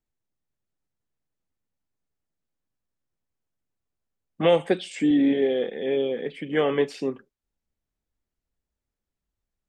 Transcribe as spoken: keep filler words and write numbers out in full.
Moi, en fait, je suis euh, étudiant en médecine.